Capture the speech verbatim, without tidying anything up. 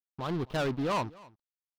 Mine will carry the arm.